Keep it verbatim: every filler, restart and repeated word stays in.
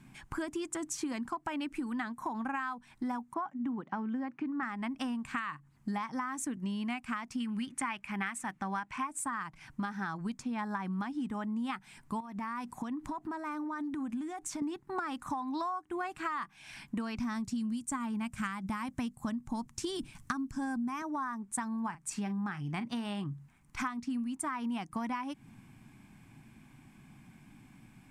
เพื่อที่จะเฉือนเข้าไปในผิวหนังของเราแล้วก็ดูดเอาเลือดขึ้นมานั่นเองค่ะและล่าสุดนี้นะคะทีมวิจัยคณะสัตวแพทยศาสตร์มหาวิทยาลัยมหิดลเนี่ยก็ได้ค้นพบแมลงวันดูดเลือดชนิดใหม่ของโลกด้วยค่ะโดยทางทีมวิจัยนะคะได้ไปค้นพบที่อำเภอแม่วางจังหวัดเชียงใหม่นั่นเองทางทีมวิจัยเนี่ยก็ได้ให้